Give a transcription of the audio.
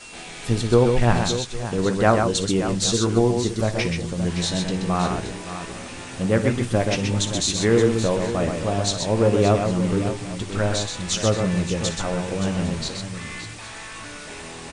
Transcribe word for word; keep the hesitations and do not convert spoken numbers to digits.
Physical past, there would doubtless be a considerable defection from the dissenting body, and every defection must be severely felt by a class already outnumbered, depressed, and struggling against powerful enemies.